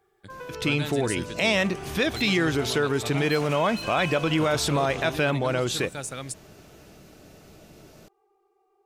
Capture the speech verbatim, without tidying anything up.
fifteen forty, and fifty years of service to Mid-Illinois by W S M I F M one oh six.